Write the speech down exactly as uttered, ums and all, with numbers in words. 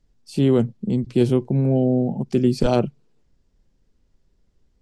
Sí, bueno, empiezo como a utilizar